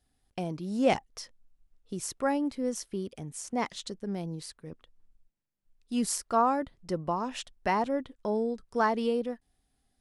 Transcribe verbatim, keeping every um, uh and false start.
And yet, he sprang to his feet and snatched at the manuscript. "You scarred, debauched, battered old gladiator,